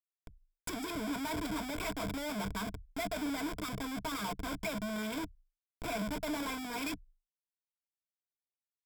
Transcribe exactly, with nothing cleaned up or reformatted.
สิ่งที่หนูทำได้คือทำได้แค่ขอโทษนะคะได้ไปดูแลลูกค้าหรือเปล่าเขาเจ็บไหมแขนเขาเป็นอะไรไหม